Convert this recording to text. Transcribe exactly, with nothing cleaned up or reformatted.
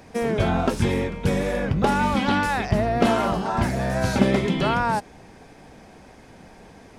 Rousey Bear, Mile High Air, Mile High Air. Say goodbye.